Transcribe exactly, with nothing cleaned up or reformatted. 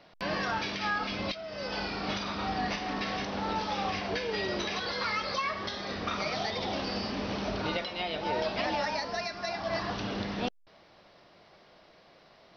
Dia jangan ayam ya.